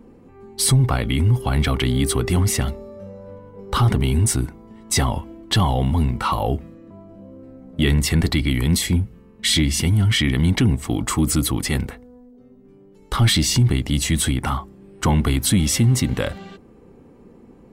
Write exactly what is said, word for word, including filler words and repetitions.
松柏林环绕着一座雕像，它的名字叫赵孟陶。眼前的这个园区是咸阳市人民政府出资组建的，它是西北地区最大、装备最先进的